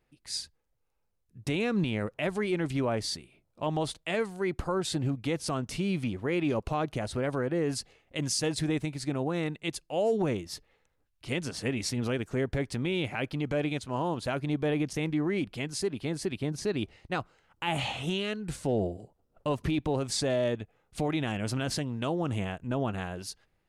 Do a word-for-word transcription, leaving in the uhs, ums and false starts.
weeks. Damn near every interview I see, almost every person who gets on T V, radio, podcast, whatever it is, and says who they think is going to win, it's always Kansas City seems like the clear pick to me. How can you bet against Mahomes? How can you bet against Andy Reid? Kansas City, Kansas City, Kansas City. Now, a handful of people have said forty-niners. I'm not saying no one ha- no one has.